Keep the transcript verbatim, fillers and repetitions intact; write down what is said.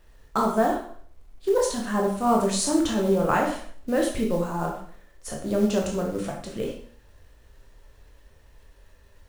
Other? You must have had a father some time in your life. Most people have, said the young gentleman reflectively.